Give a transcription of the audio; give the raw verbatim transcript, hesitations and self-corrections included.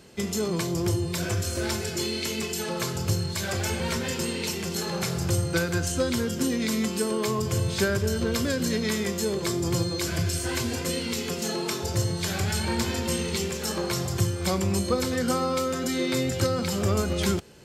दर्शन दीजो शरण में लीजो हम बलिहारी कहाँ छू